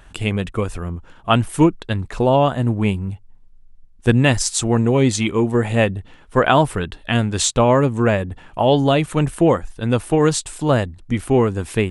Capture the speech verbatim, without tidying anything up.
came at Guthrum, on foot and claw and wing. The nests were noisy overhead, for Alfred and the Star of Red, all life went forth, and the forest fled before the fate